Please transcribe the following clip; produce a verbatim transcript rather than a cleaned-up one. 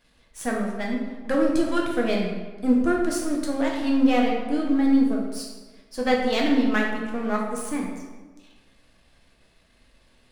Some of them going to vote for him, and purposely to let him get a good many votes, so that the enemy might be thrown off the scent.